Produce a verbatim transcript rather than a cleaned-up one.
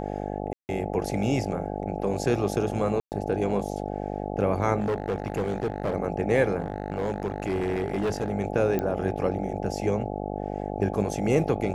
eh, por sí misma. Entonces los seres humanos estaríamos trabajando prácticamente para mantenerla, ¿no? Porque ella se alimenta de la retroalimentación del conocimiento que